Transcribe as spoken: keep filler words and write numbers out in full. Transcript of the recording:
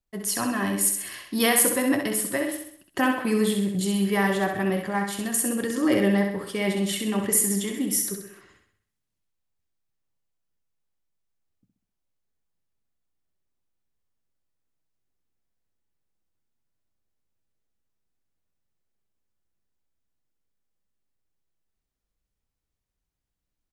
Adicionais. E é super, é super tranquilo de, de viajar para América Latina sendo brasileira, né? Porque a gente não precisa de visto.